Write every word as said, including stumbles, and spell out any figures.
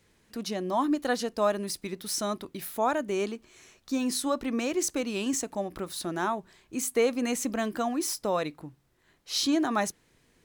de enorme trajetória no Espírito Santo e fora dele, que em sua primeira experiência como profissional esteve nesse Brancão histórico. China, mais